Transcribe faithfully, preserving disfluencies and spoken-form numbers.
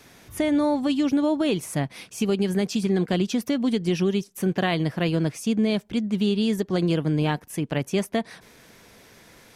С Нового Южного Уэльса сегодня в значительном количестве будет дежурить в центральных районах Сиднея в преддверии запланированной акции протеста